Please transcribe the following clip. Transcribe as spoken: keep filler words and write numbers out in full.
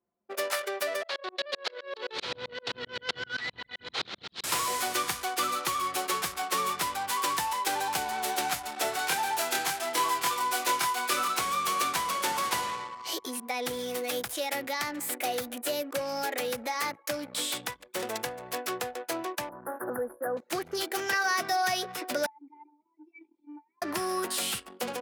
Из долины Терганской, где горы до туч, вышел путник молодой, благороден и могуч.